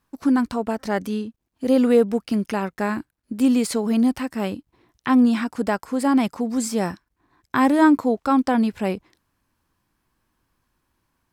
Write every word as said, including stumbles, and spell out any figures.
दुखुनांथाव बाथ्रा दि railway booking क्लार्कआ Delhi सौहैनो थाखाय आंनि हाखु दाखु जानायखौ बुजिया आरो आंखौ काउन्टारनिफ्राय